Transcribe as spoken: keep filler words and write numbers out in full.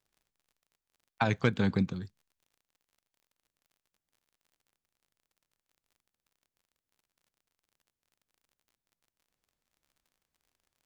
Ah, cuéntame, cuéntame.